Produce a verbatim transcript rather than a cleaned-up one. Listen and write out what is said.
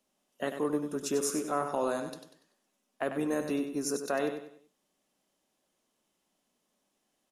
According to Jeffrey R. Holland, Abinadi is a type